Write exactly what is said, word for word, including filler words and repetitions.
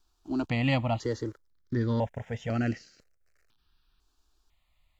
una pelea, por así decirlo, de dos profesionales.